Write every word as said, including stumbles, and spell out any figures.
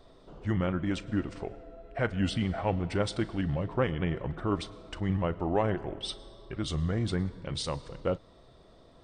Humanity is beautiful. Have you seen how majestically my cranium curves between my parietals? It is amazing and something that